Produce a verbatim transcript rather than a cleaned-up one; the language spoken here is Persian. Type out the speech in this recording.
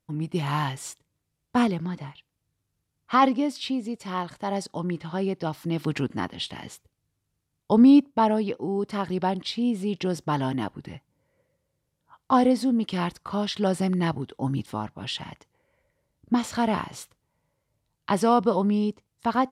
امیدی هست. بله مادر. هرگز چیزی تلختر از امیدهای دافنه وجود نداشته است. امید برای او تقریباً چیزی جز بلا نبوده. آرزو می‌کرد کاش لازم نبود امیدوار باشد. مسخره است. عذاب امید فقط